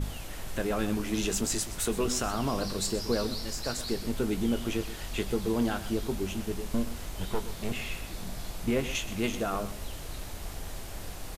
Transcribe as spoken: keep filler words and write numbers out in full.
Tady ale nemůžu říct, že jsem si způsobil sám, ale prostě jako já dneska zpětně to vidím, jako že, že to bylo nějaký jako boží video. Jako běž, běž, běž dál.